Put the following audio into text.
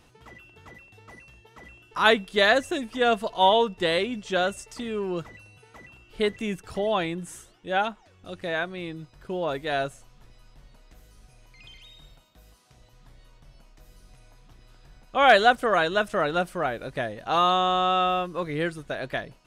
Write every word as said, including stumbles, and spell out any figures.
I guess if you have all day just to hit these coins. Yeah? Okay, I mean, cool, I guess. Alright, left or right, left or right, left or right. Okay. Um, okay, here's the thing. Okay.